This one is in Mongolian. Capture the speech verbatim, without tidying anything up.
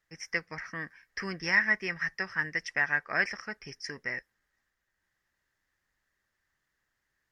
Иддэг бурхан түүнд яагаад ийм хатуу хандаж байгааг ойлгоход хэцүү байв.